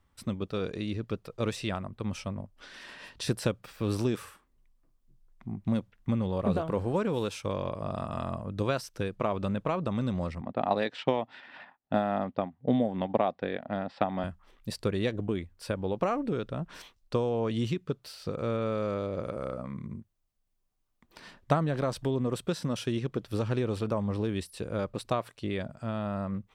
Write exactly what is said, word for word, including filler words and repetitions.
нібито Єгипет росіянам, тому що, ну, чи це злив, ми минулого разу да. проговорювали, що е, довести правда-неправда ми не можемо. Та? Але якщо е, там умовно брати е, саме історію, якби це було правдою, та, то Єгипет, е, там якраз було не розписано, що Єгипет взагалі розглядав можливість поставки е,